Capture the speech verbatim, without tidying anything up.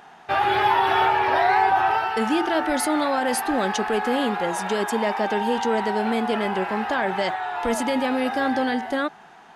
Dhjetra persona u arrestuan që prej të njëjtës, gjë e cila ka tërhequr edhe vëmendjen e ndërkombëtarëve. Presidenti amerikan Donald Trump